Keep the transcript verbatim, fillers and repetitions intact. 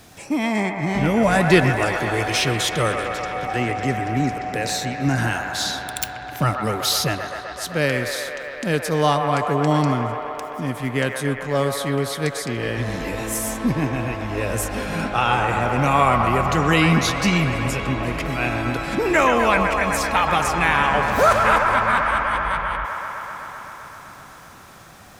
No, I didn't like the way the show started, but they had given me the best seat in the house. Front row center. Space. It's a lot like a woman. If you get too close, you asphyxiate. Yes. Yes. I have an army of deranged demons at my command. No one can stop us now.